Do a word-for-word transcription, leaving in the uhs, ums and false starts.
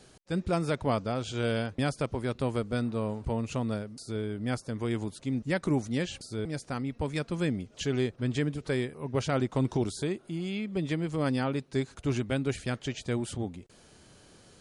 Ten plan zakłada, że miasta powiatowe będą połączone z miastem wojewódzkim, jak również z miastami powiatowymi. Czyli będziemy tutaj ogłaszali konkursy i będziemy wyłaniali tych, którzy będą świadczyć te usługi.